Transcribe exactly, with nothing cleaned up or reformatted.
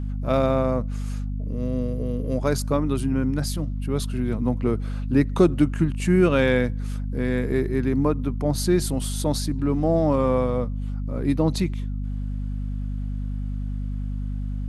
heu, on on reste quand même dans une même nation. Tu vois ce que je veux dire? Donc le les codes de culture et et et et les modes de pensée sont sensiblement, heu heu, identiques.